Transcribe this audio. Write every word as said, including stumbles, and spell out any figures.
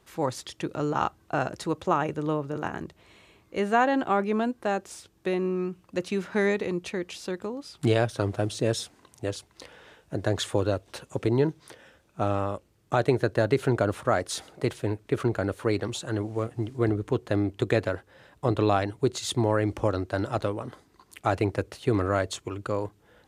forced to allow uh, to apply the law of the land. Is that an argument that's been that you've heard in church circles? Yeah, sometimes yes, yes, and thanks for that opinion. Uh, I think that there are different kind of rights, different different kind of freedoms, and when we put them together on the line, which is more important than other one, I think that human rights will go